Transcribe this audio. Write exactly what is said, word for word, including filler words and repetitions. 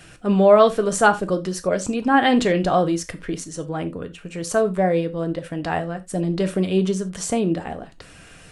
A moral philosophical discourse need not enter into all these caprices of language, which are so variable in different dialects and in different ages of the same dialect.